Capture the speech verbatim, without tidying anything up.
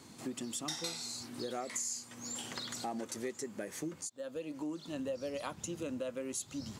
Return samples. The rats are motivated by foods. They are very good and they are very active and they are very speedy.